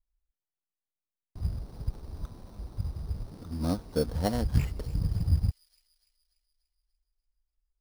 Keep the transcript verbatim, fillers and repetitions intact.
Must have hatched.